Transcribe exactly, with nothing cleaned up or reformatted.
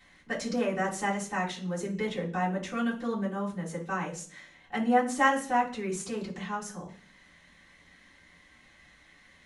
But today that satisfaction was embittered by Matrona Filimonovna's advice and the unsatisfactory state of the household.